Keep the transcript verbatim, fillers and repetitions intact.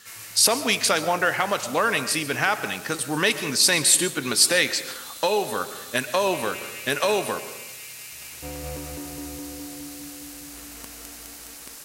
Some weeks I wonder how much learning's even happening because we're making the same stupid mistakes over and over and over.